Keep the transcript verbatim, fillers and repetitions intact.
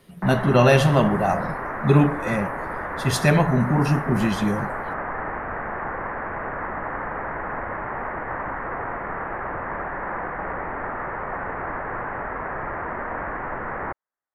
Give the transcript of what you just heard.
Naturalesa laboral. Grup E. Sistema concurs-oposició.